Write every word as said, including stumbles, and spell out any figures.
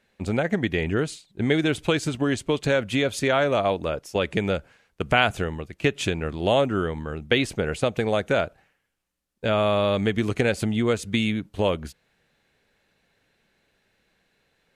And that can be dangerous. And maybe there's places where you're supposed to have G F C I outlets, like in the, the bathroom or the kitchen or the laundry room or the basement or something like that. Uh, maybe looking at some U S B plugs.